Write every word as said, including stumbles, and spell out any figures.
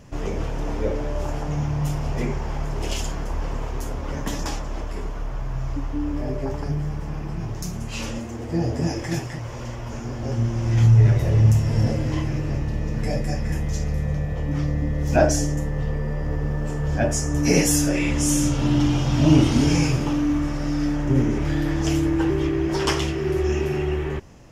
Good, good, good. Good, good, good. That's, that's his face. Oh, yeah.